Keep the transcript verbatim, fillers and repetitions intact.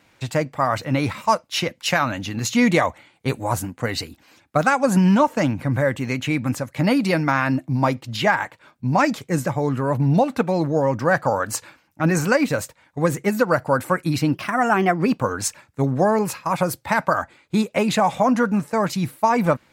to take part in a hot chip challenge in the studio. It wasn't pretty. But that was nothing compared to the achievements of Canadian man Mike Jack. Mike is the holder of multiple world records, and his latest was is the record for eating Carolina Reapers, the world's hottest pepper. He ate one hundred thirty-five of them.